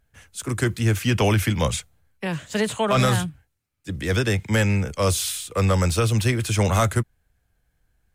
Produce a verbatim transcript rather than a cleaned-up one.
så skal du købe de her fire dårlige film også. Ja, så det tror du, når, det, jeg ved det ikke, men også, og når man så som tv-station har købt